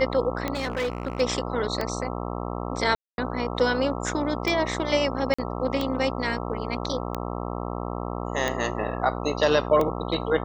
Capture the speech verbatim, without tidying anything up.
তো ওখানে আবার একটু বেশি খরচ আছে যা মনে হয়। তো আমি শুরুতে আসলে এভাবে ওদের ইনভাইট না করি নাকি? হ্যাঁ হ্যাঁ হ্যাঁ, আপনি চাইলে পরবর্তীতে ইনভাইট